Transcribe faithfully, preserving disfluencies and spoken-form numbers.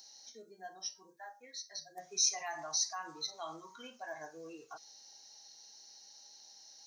Els ordinadors portàtils es beneficiaran dels canvis en el nucli per a reduir el